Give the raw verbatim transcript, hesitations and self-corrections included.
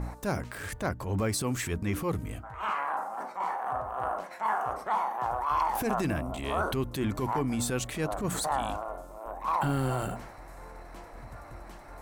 Tak, tak, obaj są w świetnej formie. Ferdynandzie, to tylko komisarz Kwiatkowski. A...